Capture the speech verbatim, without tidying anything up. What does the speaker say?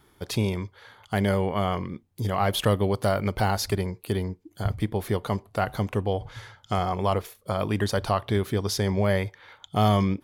a team. I know, um, you know, I've struggled with that in the past, getting getting uh, people feel com- that comfortable. Um, a lot of uh, leaders I talk to feel the same way. Um,